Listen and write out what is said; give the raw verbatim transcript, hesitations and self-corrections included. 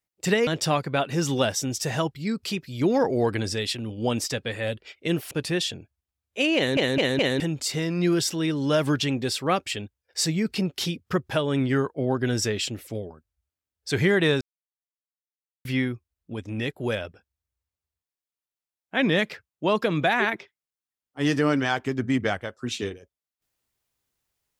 Today, I talk about his lessons to help you keep your organization one step ahead in competition and, and, and continuously leveraging disruption so you can keep propelling your organization forward. So here it is, interview with Nick Webb. Hi, Nick. Welcome back. How you doing, Matt? Good to be back. I appreciate it.